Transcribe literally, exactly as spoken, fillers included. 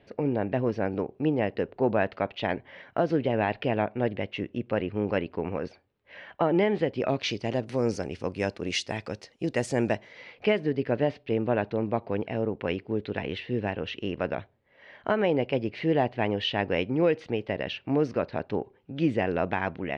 onnan behozandó minél több kobalt kapcsán az ugyebár kell a nagybecsű ipari hungarikumhoz. A nemzeti aksi telep vonzani fogja a turistákat. Jut eszembe, kezdődik a Veszprém-Balaton-Bakony Európai Kulturális Főváros évada, amelynek egyik főlátványossága egy nyolc méteres, mozgatható Gizella bábú lesz.